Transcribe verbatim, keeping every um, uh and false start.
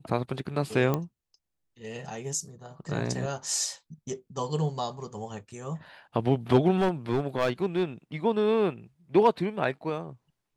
다섯 번째 예, 끝났어요. 예, 알겠습니다. 그냥 네. 제가 예, 너그러운 마음으로 넘어갈게요. 아, 뭐, 먹을만 넘어가. 이거는, 이거는, 너가 들으면 알 거야.